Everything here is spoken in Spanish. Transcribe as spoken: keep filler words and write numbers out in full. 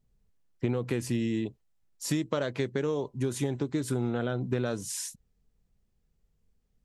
sino que sí, sí, ¿para qué? Pero yo siento que es una la- de las